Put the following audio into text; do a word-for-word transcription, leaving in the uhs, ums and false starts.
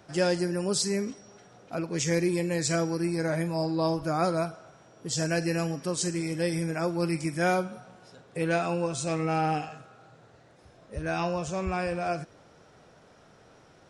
جاج بن مسلم القشيري النيسابوري رحمه الله تعالى بسندنا متصل إليه من أول كتاب إلى أن وصلنا إلى أن وصلنا إلى